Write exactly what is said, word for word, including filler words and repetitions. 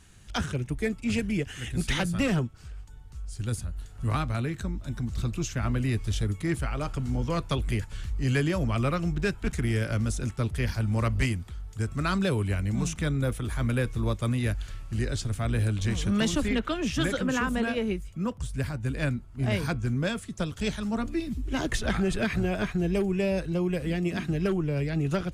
تاخرت وكانت ايجابيه نتحداهم. سي لسعد يعاب عليكم انكم ما دخلتوش في عمليه تشاركيه في علاقه بموضوع التلقيح الى اليوم، على الرغم بدات بكري مساله تلقيح المربين، بدات من عام الاول يعني مش كان في الحملات الوطنيه اللي اشرف عليها الجيش التونسي، ما شفناكمش جزء من العمليه هذه، نقص لحد الان الى حد ما في تلقيح المربين. بالعكس احنا احنا احنا لولا لولا يعني احنا لولا يعني ضغط